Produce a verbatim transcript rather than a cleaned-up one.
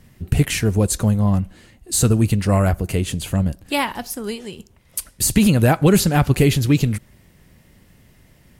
picture of what's going on so that we can draw our applications from it. Yeah, absolutely. Speaking of that, what are some applications we can